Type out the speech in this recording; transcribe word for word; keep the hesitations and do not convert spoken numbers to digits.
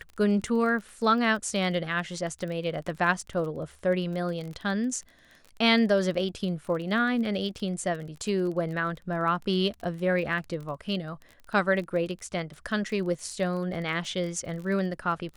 Guntur flung out sand and ashes estimated at the vast total of thirty million tons, and those of eighteen forty-nine and eighteen seventy-two, when Mount Merapi, a very active volcano, covered a great extent of country with stone and ashes and ruined the coffee